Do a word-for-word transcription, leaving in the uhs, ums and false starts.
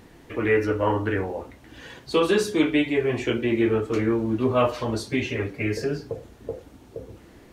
manipulate the boundary wall. So this will be given, should be given for you. We do have some special cases.